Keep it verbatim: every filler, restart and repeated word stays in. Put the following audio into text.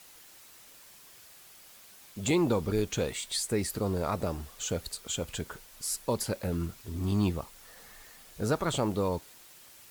Dzień dobry, cześć. Z tej strony Adam Szewc-Szewczyk z O C M Niniwa. Zapraszam do